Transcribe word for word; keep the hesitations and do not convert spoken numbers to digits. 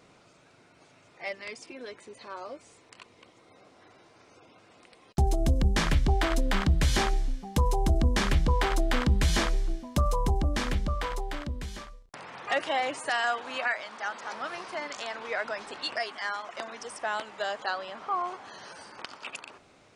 And there's Felix's house. Okay, so we are in downtown Wilmington and we are going to eat right now, and we just found the Thallium Hall.